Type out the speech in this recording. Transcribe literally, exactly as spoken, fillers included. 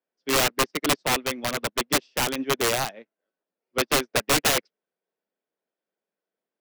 We are basically solving one of the biggest challenge with A I, which is the data